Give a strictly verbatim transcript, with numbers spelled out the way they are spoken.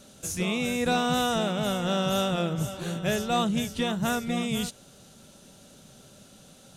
سیرم الهی که همیشه